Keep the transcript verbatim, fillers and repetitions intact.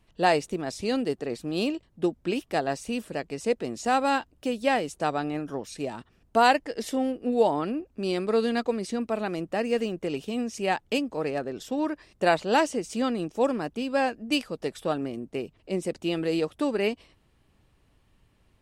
La estimación de tres mil duplica la cifra que se pensaba que ya estaban en Rusia. Park Sung-won, miembro de una comisión parlamentaria de inteligencia en Corea del Sur, tras la sesión informativa, dijo textualmente: en septiembre y octubre